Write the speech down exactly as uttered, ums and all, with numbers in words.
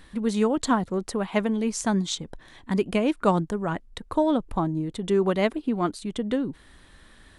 It was your title to a heavenly sonship, and it gave God the right to call upon you to do whatever He wants you to do.